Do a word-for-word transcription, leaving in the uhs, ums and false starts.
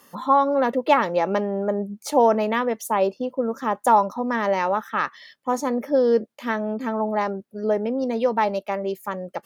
ห้องแล้วทุกอย่างเนี่ยมันมันโชว์ในหน้าเว็บไซต์ที่คุณลูกค้าจองเข้ามาแล้วอะค่ะเพราะฉะนั้นคือทางทางโรงแรมเลยไม่มีนโยบายในการ refund กับ